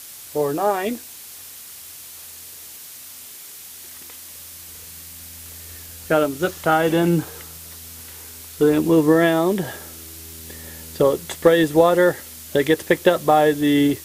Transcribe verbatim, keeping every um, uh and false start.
for nine. Got them zip tied in so they don't move around. So it sprays water that gets picked up by the